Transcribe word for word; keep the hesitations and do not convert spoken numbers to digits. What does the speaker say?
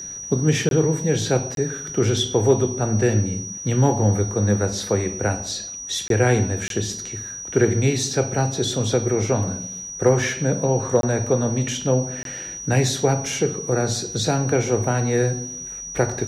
Módlmy się również za tych, którzy z powodu pandemii nie mogą wykonywać swojej pracy. Wspierajmy wszystkich, których miejsca pracy są zagrożone. Prośmy o ochronę ekonomiczną najsłabszych oraz zaangażowanie w praktykowanie